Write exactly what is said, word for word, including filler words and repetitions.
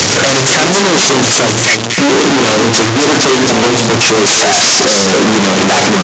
an examination is like, you know, it's a really great multiple choice test, uh, you know, back in the